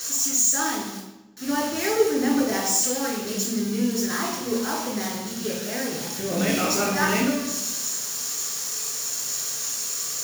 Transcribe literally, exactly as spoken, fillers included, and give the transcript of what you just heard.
It's his son. You know, I barely remember that story making the news, and I grew up in that immediate area.